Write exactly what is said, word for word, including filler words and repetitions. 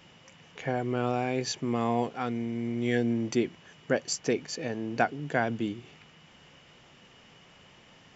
Caramelized Maui Onion Dip Breadsticks and Dak Galbi